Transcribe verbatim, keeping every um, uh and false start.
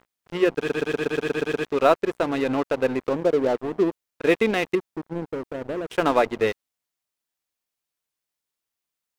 ಈ ದೃಷ್ಟಿ ರಾತ್ರಿ ಸಮಯ ನೋಟದಲ್ಲಿ ತೊಂದರೆಯಾಗುವುದು ರೆಟಿನೈಟಿಸ್ ಪಿಗ್ಮೆಂಟೋಸಾದ ಲಕ್ಷಣವಾಗಿದೆ.